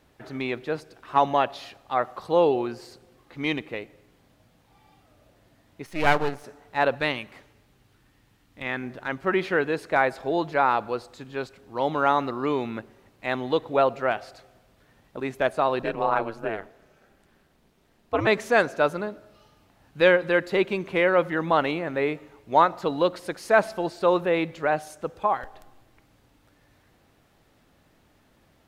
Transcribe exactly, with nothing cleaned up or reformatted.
to me of just how much our clothes communicate. You see, I was at a bank, and I'm pretty sure this guy's whole job was to just roam around the room and look well-dressed. At least that's all he did while I was there. But it makes sense, doesn't it? They're, they're taking care of your money, and they want to look successful, so they dress the part.